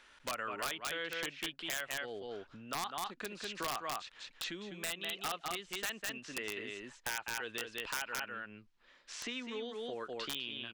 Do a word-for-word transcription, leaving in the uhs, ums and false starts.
But a writer should be careful not to construct too many of his sentences after this pattern. See Rule fourteen.